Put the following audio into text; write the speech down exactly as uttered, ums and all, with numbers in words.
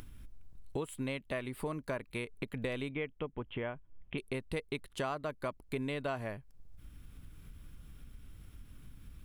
ਉਸ ਨੇ ਟੈਲੀਫੋਨ ਕਰਕੇ ਇਕ ਡੈਲੀਗੇਟ ਤੋਂ ਪੁੱਛਿਆ ਕਿ ਇੱਥੇ ਇਕ ਚਾਹ ਦਾ ਕੱਪ ਕਿੰਨੇ ਦਾ ਹੈ.